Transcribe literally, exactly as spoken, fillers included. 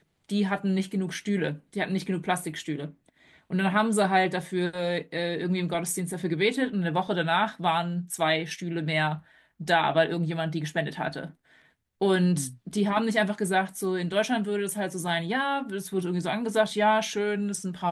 die hatten nicht genug Stühle, die hatten nicht genug Plastikstühle. Und dann haben sie halt dafür äh, irgendwie im Gottesdienst dafür gebetet und eine Woche danach waren zwei Stühle mehr da, weil irgendjemand die gespendet hatte. Und die haben nicht einfach gesagt, so in Deutschland würde es halt so sein, ja, es wurde irgendwie so angesagt, ja, schön, es sind ein paar